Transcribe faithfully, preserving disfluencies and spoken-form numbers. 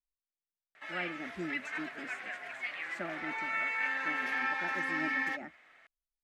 writing that he needs decreased, so I need to work. And, but that was the end of the act.